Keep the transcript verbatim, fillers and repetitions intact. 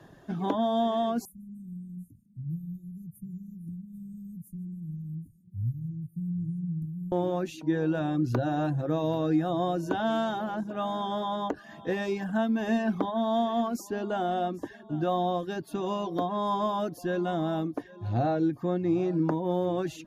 हाँ خوشگلم زهرا یا زهرا، ای همه حاصلم داغ تو قاتلم، حل کنین مشکل